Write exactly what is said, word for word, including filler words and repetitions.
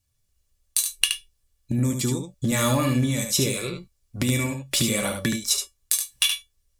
nucu nyawang mia acel bino pyera abic